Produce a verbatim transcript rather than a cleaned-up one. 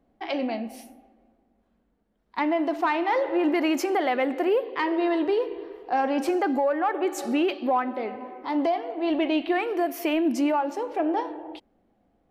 elements. And in the final, we will be reaching the level three and we will be uh, reaching the goal node which we wanted. And then we will be dequeuing the same G also from the